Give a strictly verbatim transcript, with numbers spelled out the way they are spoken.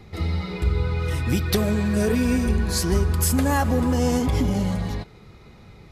Wie donker ist, liegt's neben mir.